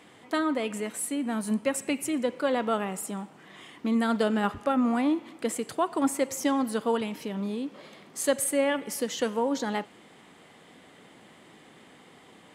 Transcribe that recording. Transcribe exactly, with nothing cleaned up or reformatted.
tendent à exercer dans une perspective de collaboration. Mais il n'en demeure pas moins que ces trois conceptions du rôle infirmier s'observent et se chevauchent dans la